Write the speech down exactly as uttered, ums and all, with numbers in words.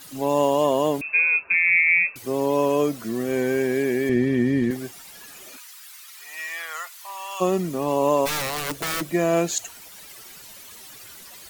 from the grave. Here another guest